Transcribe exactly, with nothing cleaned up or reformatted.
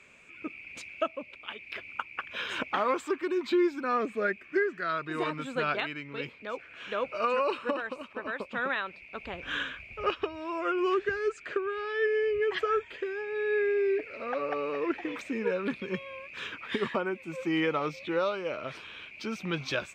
Oh my god. I was looking at cheese and I was like, there's gotta be Zach one that's not like, yep, eating wait, me. Nope, nope. Oh. Reverse, reverse, turn around. Okay. Oh, our little guy's crying. It's okay. Oh, we've seen everything we wanted to see in Australia. Just majestic.